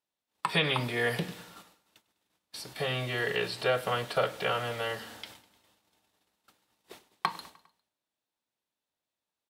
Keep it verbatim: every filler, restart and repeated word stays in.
pinion gear. The pinion gear is definitely tucked down in there.